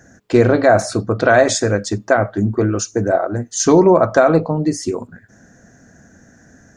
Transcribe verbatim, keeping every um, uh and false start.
che il ragazzo potrà essere accettato in quell'ospedale solo a tale condizione.